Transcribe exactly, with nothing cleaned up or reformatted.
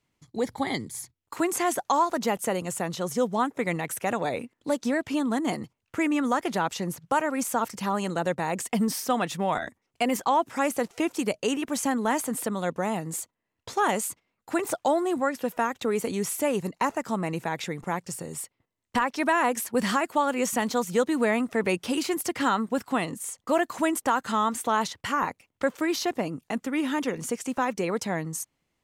with Quince. Quince has all the jet-setting essentials you'll want for your next getaway, like European linen, premium luggage options, buttery soft Italian leather bags, and so much more. And is all priced at fifty to eighty percent less than similar brands. Plus, Quince only works with factories that use safe and ethical manufacturing practices. Pack your bags with high-quality essentials you'll be wearing for vacations to come with Quince. Go to quince.com slash pack for free shipping and three sixty-five day returns.